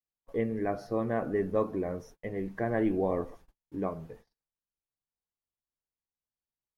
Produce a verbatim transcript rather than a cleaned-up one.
en la zona de Docklands en el Canary Wharf, Londres.